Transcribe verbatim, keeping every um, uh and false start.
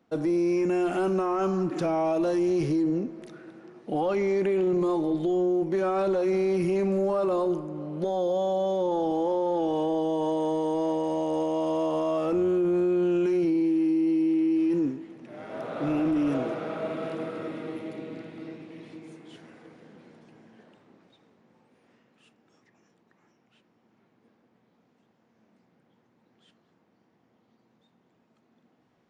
الذين أنعمت عليهم غير المغضوب عليهم ولا الضالين آمين.